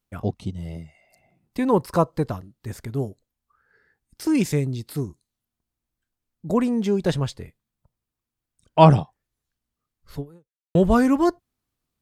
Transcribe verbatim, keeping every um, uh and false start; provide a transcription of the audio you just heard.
や大きいねっていうのを使ってたんですけど、つい先日ご臨終いたしまして。あら。そう。モバイルバッ